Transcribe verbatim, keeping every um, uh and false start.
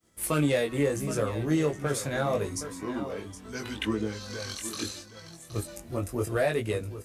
funny ideas. These are real personalities. With, with, with Radigan.